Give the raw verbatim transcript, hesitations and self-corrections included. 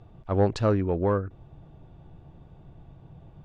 I won't tell you a word.